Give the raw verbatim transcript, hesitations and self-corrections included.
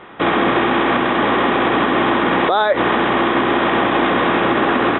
Bye.